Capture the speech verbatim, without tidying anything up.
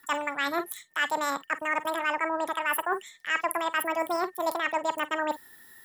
Channel मंगवाए हैं ताकि मैं अपना और अपने घर वालों का मुंह मीठा करवा सकूं। आप लोग तो मेरे पास मौजूद नहीं है, लेकिन आप लोग भी अपना अपना मुंह